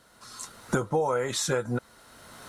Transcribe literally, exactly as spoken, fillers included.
The boy said nothing.